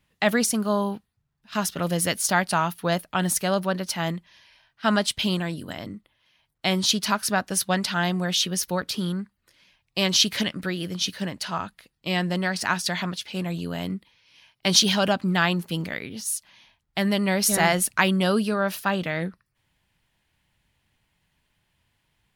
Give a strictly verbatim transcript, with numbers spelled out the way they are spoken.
every single hospital visit starts off with, on a scale of one to ten, how much pain are you in? And she talks about this one time where she was fourteen and she couldn't breathe and she couldn't talk. And the nurse asked her, how much pain are you in? And she held up nine fingers. And the nurse yeah. says, I know you're a fighter.